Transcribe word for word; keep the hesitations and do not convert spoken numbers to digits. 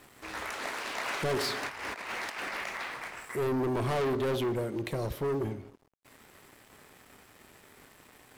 Thanks. In the Mojave Desert out in California,